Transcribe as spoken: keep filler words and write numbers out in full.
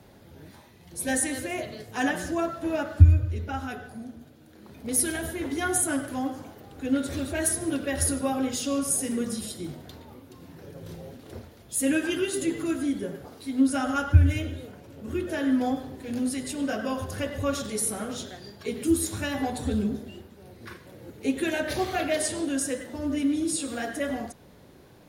Cela s'est fait à la fois peu à peu et par à-coups, mais cela fait bien cinq ans que notre façon de percevoir les choses s'est modifiée. C'est le virus du Covid qui nous a rappelé brutalement que nous étions d'abord très proches des singes et tous frères entre nous, et que la propagation de cette pandémie sur la Terre entière